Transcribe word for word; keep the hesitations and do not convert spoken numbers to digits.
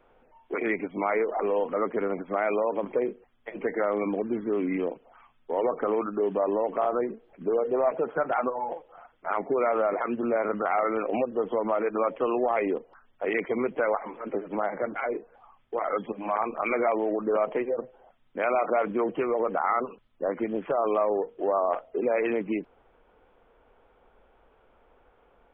wixii Kismaayo wax loo qaban karin Kismaayo loo qabtay inta kale Muqdisho iyo wala kale oo dhow baa loo qaaday dhibaato ka dhacdo waxaan ku raadaa alxamdulillah rabbil caalamiin ummadda Soomaaliyeed dhibaato lagu hayo ayay kamid tahay wax maanta Kismaayo ka dhacay wax cusub maan annaga ugu dhibaatay yar meelaha qaar joogtay uga dhacaan laakiin insha Allah waa ilaahay inagii